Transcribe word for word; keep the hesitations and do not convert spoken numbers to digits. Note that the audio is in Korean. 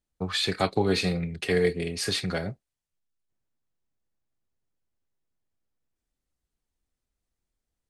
혹시 갖고 계신 계획이 있으신가요?